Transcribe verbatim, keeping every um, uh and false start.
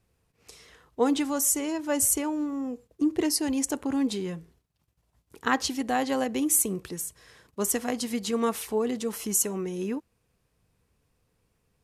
onde você vai ser um impressionista por um dia. A atividade ela é bem simples. Você vai dividir uma folha de ofício ao meio